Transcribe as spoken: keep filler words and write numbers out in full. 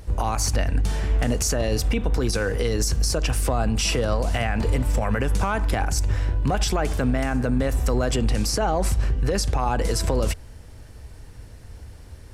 Austin, and it says, People Pleaser is such a fun, chill, and informative podcast. Much like the man, the myth, the legend himself, this pod is full of